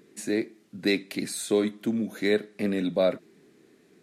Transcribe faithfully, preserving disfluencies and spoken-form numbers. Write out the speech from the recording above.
de que soy tu mujer en el barco.